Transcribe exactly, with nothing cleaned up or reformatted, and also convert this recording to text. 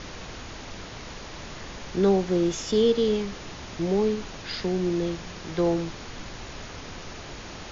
новые серии мой шумный дом